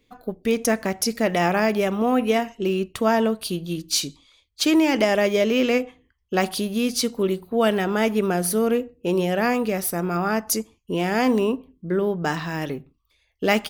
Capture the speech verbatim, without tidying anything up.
kupita katika daraja moja liitwalo Kijichi. Chini ya daraja lile la Kijichi kulikuwa na maji mazuri yenye rangi ya samawati, yaani bluu bahari. Lakini